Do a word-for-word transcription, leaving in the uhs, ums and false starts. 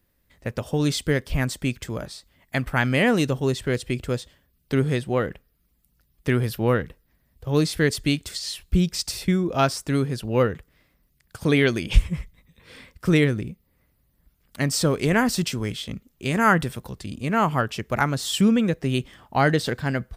that the Holy Spirit can speak to us. And primarily the Holy Spirit speaks to us through his word. Through his word. The Holy Spirit speak to, speaks to us through his word. Clearly. Clearly. And so in our situation, in our difficulty, in our hardship, but I'm assuming that the artists are kind of